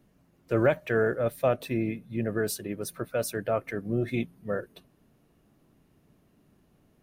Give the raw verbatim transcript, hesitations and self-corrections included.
The rector of Fatih University was Professor Doctor Muhit Mert.